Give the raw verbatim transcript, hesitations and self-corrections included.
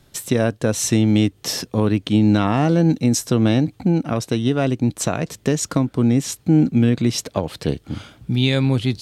ist ja, dass Sie mit originalen Instrumenten aus der jeweiligen Zeit des Komponisten möglichst auftreten. Wir musizieren